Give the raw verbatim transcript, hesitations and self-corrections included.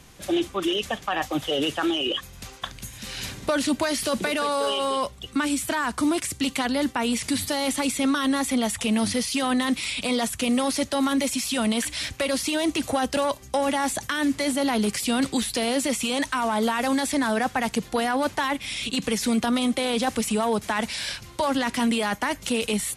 jurídicas para conceder esa medida. Por supuesto, pero magistrada, ¿cómo explicarle al país que ustedes hay semanas en las que no sesionan, en las que no se toman decisiones, pero sí veinticuatro horas antes de la elección ustedes deciden avalar a una senadora para que pueda votar y presuntamente ella pues iba a votar por la candidata que es